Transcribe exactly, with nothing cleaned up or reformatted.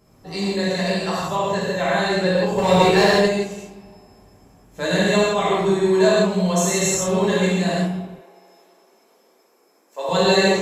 إنك إن أخبرت الثعالب الأخرى بآلك فلن يقطعوا ذيولهم وسيسخرون منا. فظل